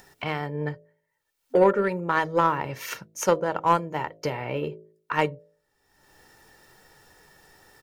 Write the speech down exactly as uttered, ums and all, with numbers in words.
and ordering my life so that on that day I